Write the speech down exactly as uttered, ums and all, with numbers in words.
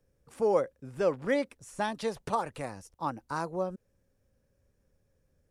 for the Rick Sanchez Podcast on Agua